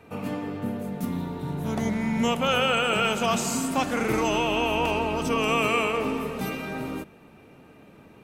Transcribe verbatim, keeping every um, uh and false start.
Non pesa sta croce